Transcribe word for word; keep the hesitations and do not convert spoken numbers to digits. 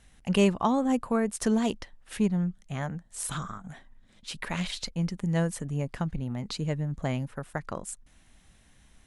and gave all thy chords to light, freedom, and song. She crashed into the notes of the accompaniment she had been playing for Freckles.